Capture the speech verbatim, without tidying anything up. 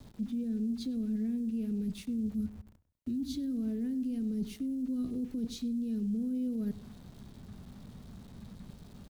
juu ya mche wa rangi ya machungwa. Mche wa rangi ya machungwa uko chini ya moyo wa